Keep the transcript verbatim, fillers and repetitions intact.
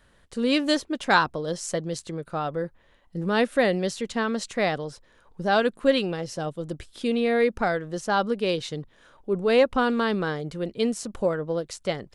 "To leave this metropolis," said Mister Micawber, "and my friend Mister Thomas Traddles, without acquitting myself of the pecuniary part of this obligation, would weigh upon my mind to an insupportable extent.